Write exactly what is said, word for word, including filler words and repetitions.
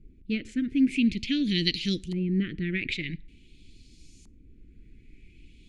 Yet something seemed to tell her that help lay in that direction.